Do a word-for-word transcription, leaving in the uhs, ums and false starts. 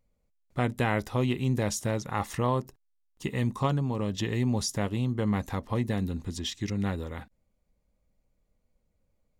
بر دردهای این دسته از افراد که امکان مراجعه مستقیم به مطب‌های دندانپزشکی رو ندارن.